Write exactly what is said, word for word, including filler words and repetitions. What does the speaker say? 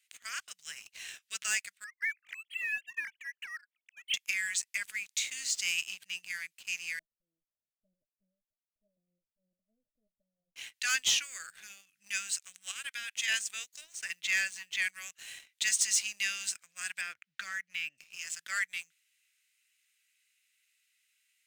Probably. Would like a program which airs every Tuesday evening here on K D R. Don Shore, who knows a lot about jazz vocals and jazz in general, just as he knows a lot about gardening. He has a gardening